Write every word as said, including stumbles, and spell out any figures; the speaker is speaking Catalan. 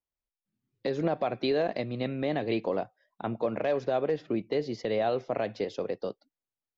És una partida eminentment agrícola, amb conreus d'arbres fruiters i cereal farratger sobretot.